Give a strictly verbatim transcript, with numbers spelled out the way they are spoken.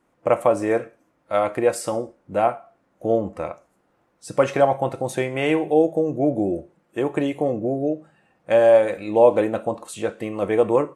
para fazer a criação da conta. Você pode criar uma conta com seu e-mail ou com o Google. Eu criei com o Google, é, logo ali na conta que você já tem no navegador,